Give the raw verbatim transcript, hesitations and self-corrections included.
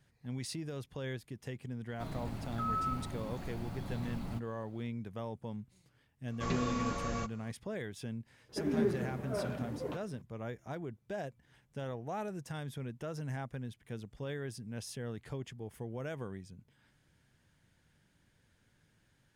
And we see those players get taken in the draft all the time where teams go, okay, we'll get them in under our wing, develop them, and they're really going to turn into nice players. And sometimes it happens, sometimes it doesn't. But I, I would bet that a lot of the times when it doesn't happen is because a player isn't necessarily coachable for whatever reason.